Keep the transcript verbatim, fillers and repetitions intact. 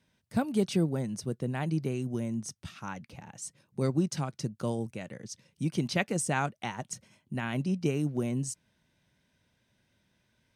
Come get your wins with the ninety day Wins podcast, where we talk to goal getters. You can check us out at ninety day wins.